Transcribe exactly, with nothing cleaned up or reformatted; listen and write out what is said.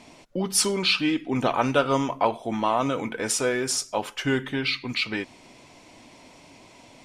Uzun schrieb unter anderem auch Romane und Essays auf Türkisch und Schwedisch.